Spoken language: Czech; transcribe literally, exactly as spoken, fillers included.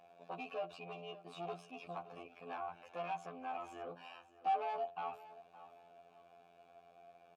Obvyklé příjmení z židovských matrik, na která jsem narazil, Peler a